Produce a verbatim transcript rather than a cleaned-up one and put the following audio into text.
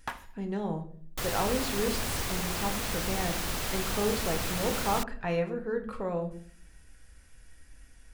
I know, but always roosts on the top of her bed and crows like no cock I ever heard crow.